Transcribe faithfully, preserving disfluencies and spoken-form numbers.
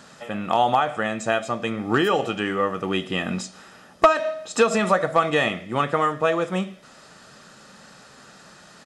and all my friends have something real to do over the weekends. But still seems like a fun game. You want to come over and play with me?